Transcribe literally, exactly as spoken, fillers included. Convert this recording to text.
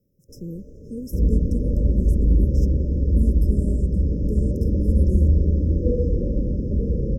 To host big difficulties in which we could build community.